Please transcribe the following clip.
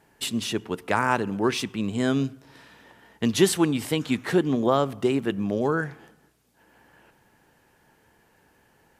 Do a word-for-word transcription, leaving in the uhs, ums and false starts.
relationship with God and worshiping Him. And just when you think you couldn't love David more,